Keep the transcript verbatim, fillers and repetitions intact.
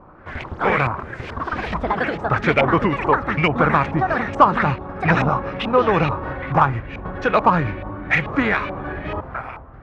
Ora! Sta cedendo tutto! Sta cedendo tutto! Non fermarti! Salta! No, no, non ora! Dai, ce la fai! E via!